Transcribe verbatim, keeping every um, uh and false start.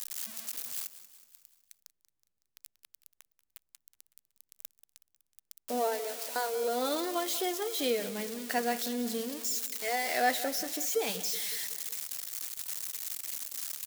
Olha, a lã eu acho exagero, mas um casaquinho jeans é, eu acho que é o suficiente.